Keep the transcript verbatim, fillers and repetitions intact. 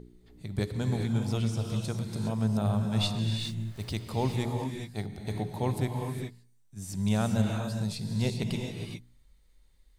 Jakby jak my mówimy wzorzec napięciowy, to mamy na myśli jakiekolwiek, jakby, jakąkolwiek zmianę, w sensie nie, jakie,